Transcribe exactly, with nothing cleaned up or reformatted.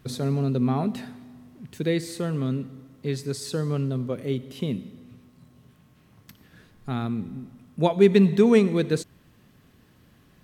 The Sermon on the Mount. Today's sermon is the sermon number eighteen. Um, what we've been doing with this